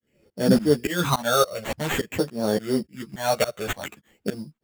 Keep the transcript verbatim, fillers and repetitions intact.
And if you're a deer hunter, and especially a turkey hunter, you, you've now got this like